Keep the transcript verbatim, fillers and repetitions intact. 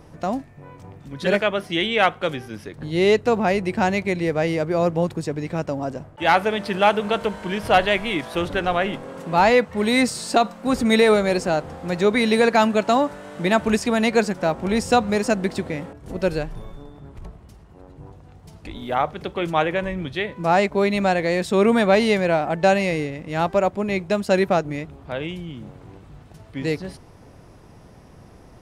बताऊं? मुझे लगा बस यही आपका बिजनेस है। ये तो भाई दिखाने के लिए भाई, अभी और बहुत कुछ अभी दिखाता हूँ, आजा। यहाँ से मैं चिल्ला दूंगा तो पुलिस आ जाएगी, सोच लेना भाई। भाई पुलिस सब कुछ मिले हुए मेरे साथ, मैं जो भी इलीगल काम करता हूँ बिना पुलिस के मैं नहीं कर सकता। पुलिस सब मेरे साथ बिक चुके हैं। उतर जाए। यहाँ पे तो कोई मारेगा नहीं मुझे भाई, कोई नहीं मारेगा। ये शोरूम है भाई, ये मेरा अड्डा नहीं है ये। यहाँ पर अपन एकदम शरीफ आदमी है भाई। देख